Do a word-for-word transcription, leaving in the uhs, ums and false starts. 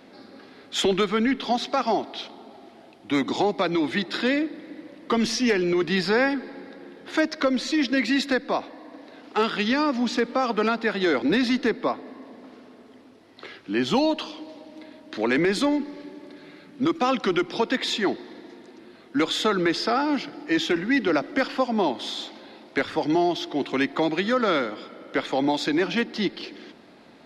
sont devenues transparentes, de grands panneaux vitrés, comme si elles nous disaient « Faites comme si je n'existais pas, un rien vous sépare de l'intérieur, n'hésitez pas ». Les autres, pour les maisons, ne parlent que de protection. Leur seul message est celui de la performance. Performance contre les cambrioleurs, performance énergétique,